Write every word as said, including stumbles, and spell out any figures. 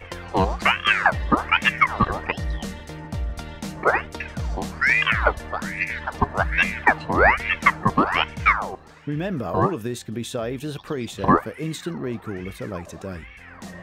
Remember, all of this can be saved as a preset for instant recall at a later date.